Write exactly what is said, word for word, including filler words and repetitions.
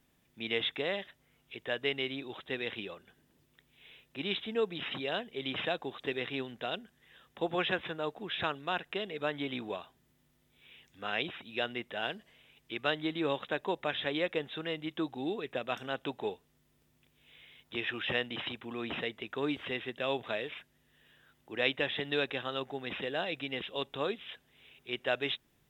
Mil esker eta deneri urte berri hon. Giristino bizian, Elizak urte berri untan, proposatzen dauku San Marken evangelioa. Maiz, igandetan, evangelio hortako pasaiak entzunen ditugu eta barnatuko. Jesusen disipulo izaiteko hitzez eta obrez, gure aita sendoak errandoku mesela, eginez otoitz eta beste